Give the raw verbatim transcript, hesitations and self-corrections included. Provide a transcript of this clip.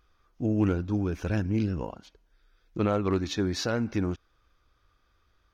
una, due, tre, mille volte. Don Alvaro diceva: i santi non